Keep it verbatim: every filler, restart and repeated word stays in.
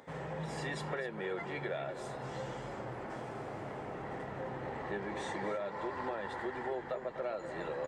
Se espremeu de graça. Teve que segurar tudo, mais tudo e voltar para a traseira.